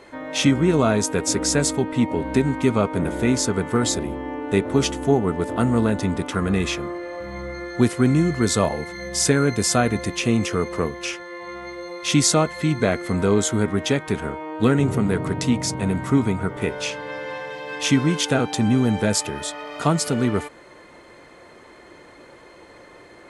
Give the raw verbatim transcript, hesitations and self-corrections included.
She realized that successful people didn't give up in the face of adversity, they pushed forward with unrelenting determination. With renewed resolve, Sarah decided to change her approach. She sought feedback from those who had rejected her, learning from their critiques and improving her pitch. She reached out to new investors, constantly refining